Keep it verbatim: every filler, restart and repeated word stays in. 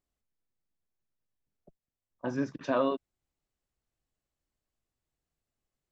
¿Has escuchado?